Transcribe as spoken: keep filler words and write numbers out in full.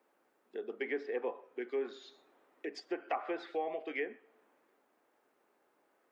the biggest ever, because it's the toughest form of the game.